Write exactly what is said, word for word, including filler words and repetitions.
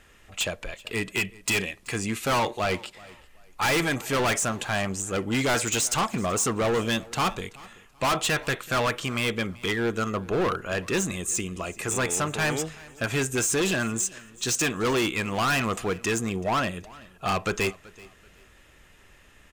Chet Beck. It it didn't, because you felt like, I even feel like sometimes, like we guys were just talking about, this is a relevant topic. Bob Chet Beck felt like he may have been bigger than the board at Disney, it seemed like, because like sometimes of his decisions just didn't really in line with what Disney wanted, uh, but they